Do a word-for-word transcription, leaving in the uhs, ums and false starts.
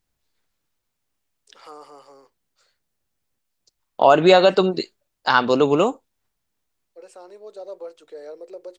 हाँ हाँ हाँ। और भी अगर तुम, हाँ बोलो बोलो। परेशानी बहुत ज्यादा बढ़ चुकी है यार, मतलब